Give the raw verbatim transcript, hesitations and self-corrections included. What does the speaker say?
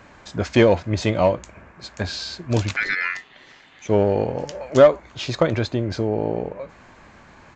the fear of missing out, as most people. So well, she's quite interesting. So